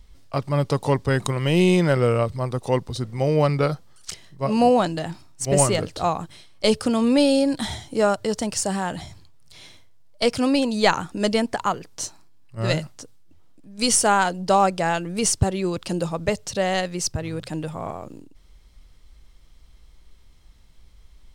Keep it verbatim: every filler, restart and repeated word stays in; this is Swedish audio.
Att man inte har koll på ekonomin eller att man inte har koll på sitt mående? Va? Mående, speciellt. Måendet. Ja. Ekonomin, jag, jag tänker så här. Ekonomin, ja, men det är inte allt. Du vet. Vissa dagar, viss period kan du ha bättre, viss period kan du ha